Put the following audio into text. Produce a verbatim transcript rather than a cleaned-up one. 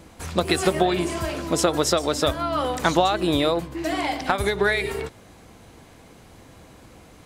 Look, it's the boy. What's up, what's up, what's up? I'm vlogging, yo. Have a good break.